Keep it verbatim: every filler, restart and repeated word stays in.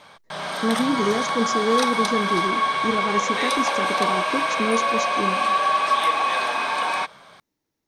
La Bíblia es considera d'origen bíblic, i la veracitat històrica del text no és qüestionada.